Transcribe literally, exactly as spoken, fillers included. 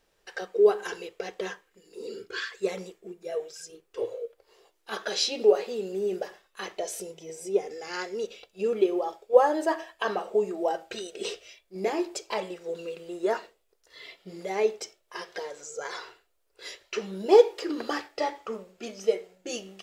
akakuwa amepata mimba, yani ujauzito. Akashindwa hii mimba atasingizia nani, yule wa kwanza ama huyu wa pili. Night alivumilia, Night akazaa. To make matter to be the big,